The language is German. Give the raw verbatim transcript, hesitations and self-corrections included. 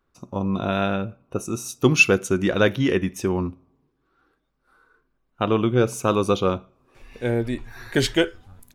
Und äh, das ist Dummschwätze, die Allergie-Edition. Hallo Lukas, hallo Sascha. Äh, die Gesch-